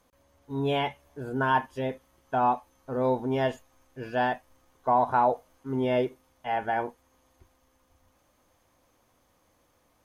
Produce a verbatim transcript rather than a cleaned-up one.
Nie znaczy to również, że kochał mniej Ewę.